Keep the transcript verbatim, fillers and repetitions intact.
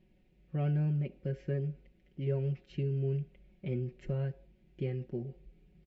Ronald MacPherson Leong Chee Mun and Chua Thian Poh